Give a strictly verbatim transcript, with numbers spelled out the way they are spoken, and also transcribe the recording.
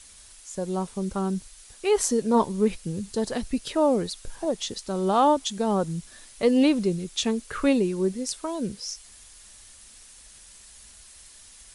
said La Fontaine. "Is it not written that Epicurus purchased a large garden and lived in it tranquilly with his friends?"